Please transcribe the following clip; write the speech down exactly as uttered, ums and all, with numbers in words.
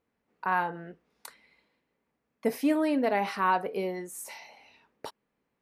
Um, the feeling that I have is